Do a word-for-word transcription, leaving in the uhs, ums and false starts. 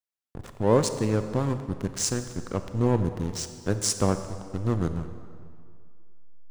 Of course, they abound with eccentric abnormities and startling phenomena.